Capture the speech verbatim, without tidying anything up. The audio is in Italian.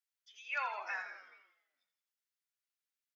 Io ehm,